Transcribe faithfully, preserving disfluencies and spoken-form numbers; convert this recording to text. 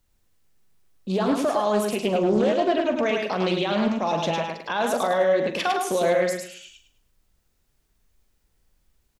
Young for All is taking a little bit of a break on the Young project, as are the counselors,